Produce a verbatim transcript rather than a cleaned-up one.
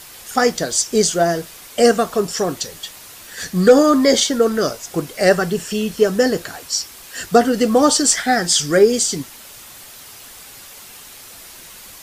fighters Israel ever confronted. No nation on earth could ever defeat the Amalekites, but with the Moses' hands raised in